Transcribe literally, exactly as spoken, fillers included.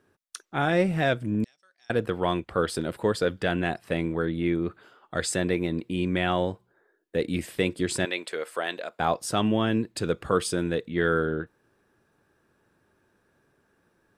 I have never added the wrong person. Of course, I've done that thing where you are sending an email that you think you're sending to a friend about someone to the person that you're